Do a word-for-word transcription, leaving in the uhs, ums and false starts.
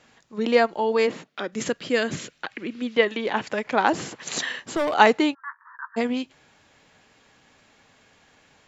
William always uh, disappears uh, immediately after class. So I think very